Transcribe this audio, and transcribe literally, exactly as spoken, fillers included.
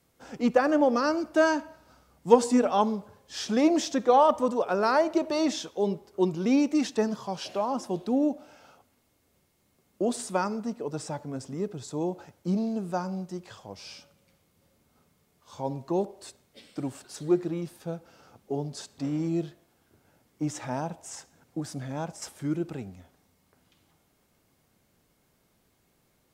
In den Momenten, wo es dir am schlimmsten geht, wo du alleine bist und, und leidest, dann kannst du das, was du auswendig, oder sagen wir es lieber so, inwendig kannst, kann Gott darauf zugreifen und dir ins Herz, aus dem Herz vorbringen.